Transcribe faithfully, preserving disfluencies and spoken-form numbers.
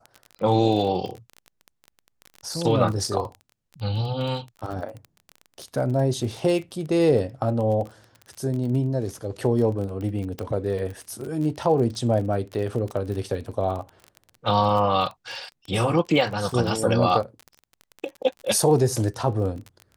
おー、そうそうなんですか。なんですよ。うーん。はい。汚いし、平気で、あの、普通にみんなで使う共用部のリビングとかで、普通にタオルいちまい巻いて風呂から出てきたりとか、ああ、ヨーロピアンなのかな、そそう、れは。なんか、そうですね、多分。